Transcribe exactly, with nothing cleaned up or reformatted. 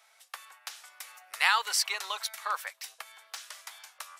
Now the skin looks perfect.